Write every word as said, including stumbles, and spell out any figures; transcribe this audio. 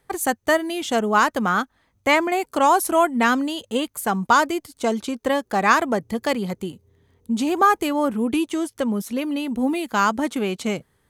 સત્તરની શરૂઆતમાં, તેમણે ક્રોસરોડ નામની એક સંપાદિત ચલચિત્ર કરારબદ્ધ કરી હતી, જેમાં તેઓ રૂઢિચુસ્ત મુસ્લિમની ભૂમિકા ભજવે છે.